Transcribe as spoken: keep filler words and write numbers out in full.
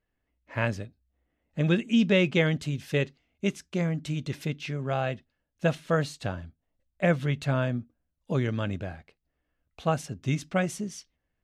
has it. And with eBay Guaranteed Fit, it's guaranteed to fit your ride the first time, every time, or your money back. Plus, at these prices,